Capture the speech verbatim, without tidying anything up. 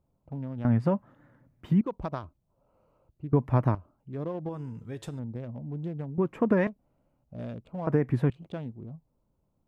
대통령을 향해서 비겁하다, 비겁하다 여러 번 외쳤는데요. 문재인 정부 초대 청와대 비서실장이고요.